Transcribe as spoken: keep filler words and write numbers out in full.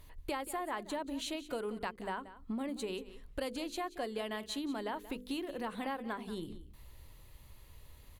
त्याचा राज्याभिषेक करून टाकला, म्हणजे प्रजेच्या कल्याणाची मला फिकीर राहणार नाही.